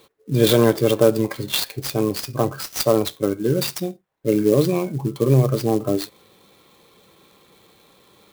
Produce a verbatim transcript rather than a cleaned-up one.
Движение утверждает демократические ценности в рамках социальной справедливости, религиозного и культурного разнообразия.